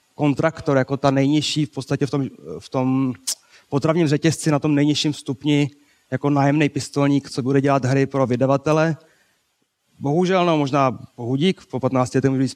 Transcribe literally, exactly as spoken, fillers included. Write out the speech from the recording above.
kontraktor, jako ta nejnižší v podstatě v tom, v tom potravním řetězci na tom nejnižším stupni, jako nájemný pistolník, co bude dělat hry pro vydavatele. Bohužel, no možná pohudík, po patnácti letech může být